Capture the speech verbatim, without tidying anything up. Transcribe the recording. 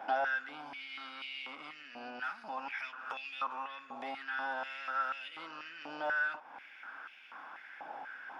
هذه إنه الحق من ربنا إنا